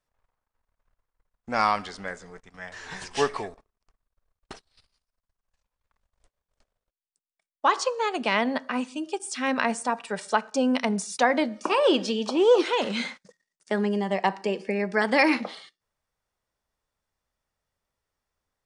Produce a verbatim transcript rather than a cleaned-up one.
Nah, I'm just messing with you, man. We're cool. Watching that again, I think it's time I stopped reflecting and started... Hey, Gigi. Hey. Filming another update for your brother?